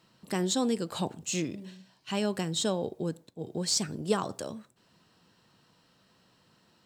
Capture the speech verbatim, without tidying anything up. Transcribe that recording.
感受那个恐惧、嗯、还有感受我我我想要的。